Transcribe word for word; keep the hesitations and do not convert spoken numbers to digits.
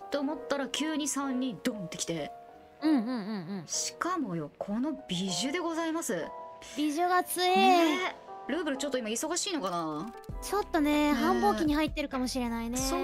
と思ったら急にさんにんドンってきて、うんうんうんうん。しかもよ、この美女でございます。美女が強い、ね、ルーブルちょっと今忙しいのかな。ちょっとね、繁忙期に入ってるかもしれないね。